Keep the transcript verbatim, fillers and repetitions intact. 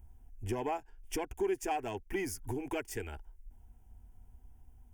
জবা, চট করে চা দাও প্লিজ, ঘুম কাটছে না।